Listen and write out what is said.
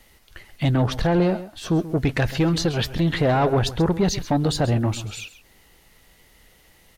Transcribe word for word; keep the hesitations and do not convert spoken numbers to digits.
En Australia, su ubicación se restringe a aguas turbias y fondos arenosos.